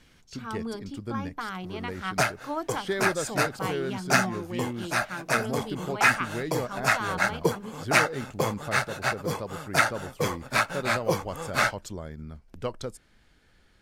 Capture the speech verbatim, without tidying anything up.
ชาวเมืองที่ใกล้ตายเนี่ยนะคะก็จะส่งไปยังนอร์เวย์เองทางเครื่องบินด้วยค่ะเขาจะไม่ทำพิธี zero eight one five seven seven three three three That is our WhatsApp hotline. Doctors